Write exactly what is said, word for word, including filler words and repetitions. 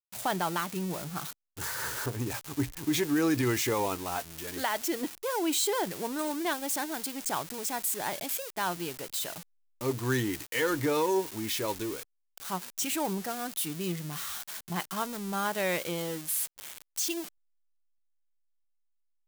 换到拉丁文哈。Yeah, we we should really do a show on Latin, Jenny. Latin, yeah, we should. 我们我们两个想想这个角度，下次 I I think that would be a good show. Agreed. Ergo, we shall do it. 好，其实我们刚刚举例什么 ？My alma mater is 清